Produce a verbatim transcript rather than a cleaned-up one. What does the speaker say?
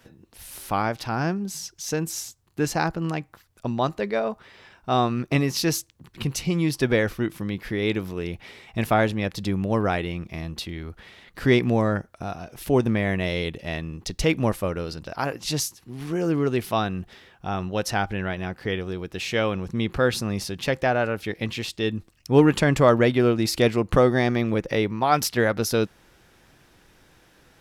five times since this happened like a month ago. Um, and it's just continues to bear fruit for me creatively and fires me up to do more writing and to create more uh, for the Marinade and to take more photos. And to, I, it's just really, really fun um, what's happening right now creatively with the show and with me personally. So check that out if you're interested. We'll return to our regularly scheduled programming with a monster episode.